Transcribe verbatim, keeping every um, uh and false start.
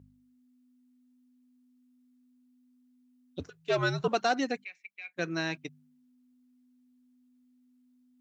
मतलब क्या मैंने तो बता दिया था कैसे क्या करना है कि